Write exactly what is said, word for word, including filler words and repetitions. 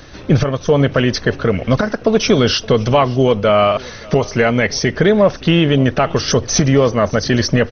информационной политикой в Крыму. Но как так получилось, что два года после аннексии Крыма в Киеве не так уж серьезно относились к